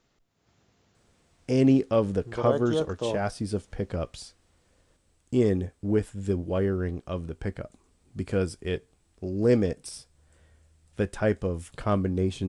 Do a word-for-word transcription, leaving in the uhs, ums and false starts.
any of the covers or chassis of pickups in with the wiring of the pickup, because it limits the type of combination